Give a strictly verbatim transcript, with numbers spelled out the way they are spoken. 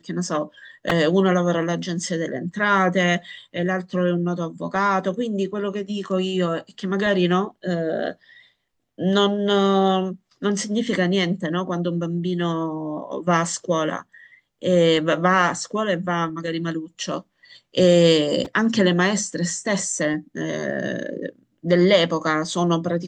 che ne so, eh, uno lavora all'Agenzia delle Entrate e l'altro è un noto avvocato, quindi quello che dico io è che magari no, eh, non, eh, non significa niente, no, quando un bambino va a scuola, e va va a scuola e va magari maluccio, e anche le maestre stesse eh, dell'epoca sono praticamente